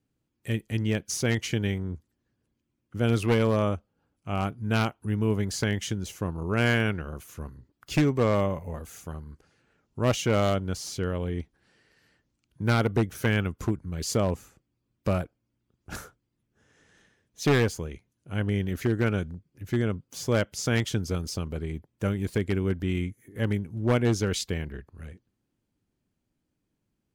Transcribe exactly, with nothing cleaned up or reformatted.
and, and yet sanctioning Venezuela, uh, not removing sanctions from Iran or from Cuba or from Russia necessarily. Not a big fan of Putin myself, but seriously, I mean, if you're gonna if you're gonna slap sanctions on somebody, don't you think it would be? I mean, what is our standard, right?